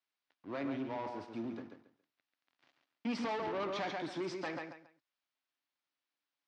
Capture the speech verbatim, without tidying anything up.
when he was a student. He sold work check to Swiss banks